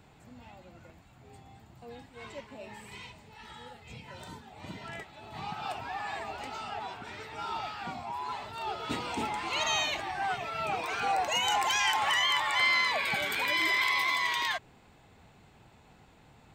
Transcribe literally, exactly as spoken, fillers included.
Two miles over there. Oh, it's your pace.